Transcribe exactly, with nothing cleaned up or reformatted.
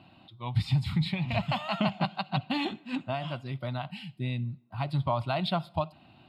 sogar ein bisschen zu schön. Nein, tatsächlich bei einer, den Heizungsbau aus Leidenschaftspod